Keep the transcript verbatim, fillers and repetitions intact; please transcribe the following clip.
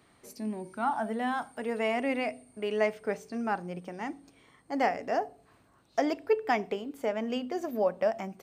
Question നോക്കുക. അതിൽ ഒരു വേറൊരു ഡെയിലി ലൈഫ് ക്വസ്റ്റ്യൻ പറഞ്ഞിരിക്കുന്നത്, അതായത് a liquid contains seven liters of water and